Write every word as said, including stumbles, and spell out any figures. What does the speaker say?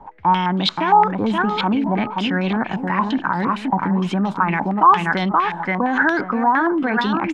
And Michelle, and Michelle is the Penny Vinnick Curator of Fashion Art at the Museum of Fine Arts Boston, Boston, where her groundbreaking